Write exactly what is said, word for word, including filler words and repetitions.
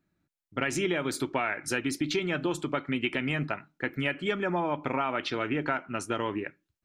Бразилия выступает за обеспечение доступа к медикаментам как неотъемлемого права человека на здоровье.